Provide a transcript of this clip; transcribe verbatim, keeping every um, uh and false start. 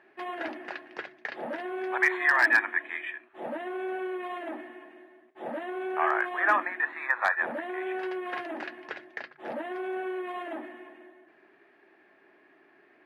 Let me see your identification. All right, we don't need to see his identification.